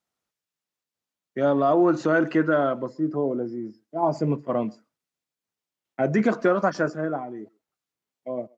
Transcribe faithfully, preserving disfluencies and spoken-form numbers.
يلا أول سؤال كده بسيط هو لذيذ، إيه عاصمة فرنسا؟ هديك اختيارات عشان أسهل عليك. اه